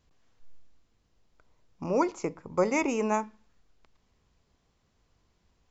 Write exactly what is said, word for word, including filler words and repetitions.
мультик балерина